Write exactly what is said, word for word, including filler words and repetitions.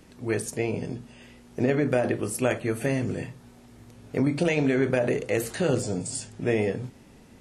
West End, and everybody was like your family. And we claimed everybody as cousins then.